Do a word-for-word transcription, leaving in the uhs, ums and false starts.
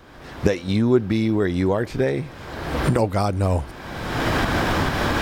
that you would be where you are today? No, God, no.